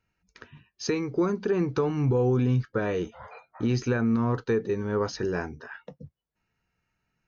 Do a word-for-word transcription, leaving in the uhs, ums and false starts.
Se encuentra en Tom Bowling Bay, Isla Norte de Nueva Zelanda.